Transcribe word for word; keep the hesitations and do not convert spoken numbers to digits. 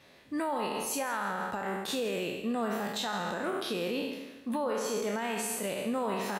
Noi siamo parrucchieri, noi facciamo parrucchieri, voi siete maestre, noi facciamo